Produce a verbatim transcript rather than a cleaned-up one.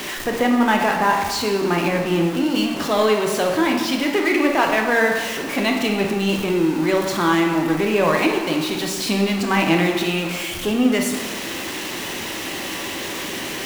But then when I got back to my Airbnb, Chloe was so kind. She did the reading without ever connecting with me in real time over video or anything. She just tuned into my energy, gave me this